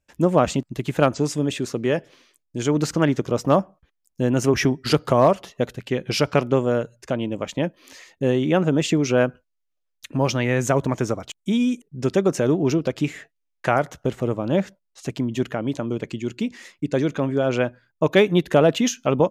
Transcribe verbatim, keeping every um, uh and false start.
No właśnie, taki Francuz wymyślił sobie, że udoskonali to krosno. Nazywał się jacquard, jak takie jacquardowe tkaniny właśnie. I on wymyślił, że można je zautomatyzować. I do tego celu użył takich kart perforowanych z takimi dziurkami, tam były takie dziurki i ta dziurka mówiła, że ok, nitka lecisz, albo